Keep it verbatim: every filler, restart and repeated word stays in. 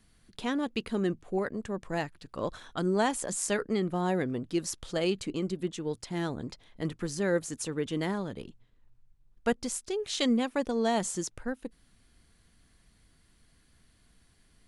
cannot become important or practical unless a certain environment gives play to individual talent and preserves its originality. But distinction, nevertheless, is perfect.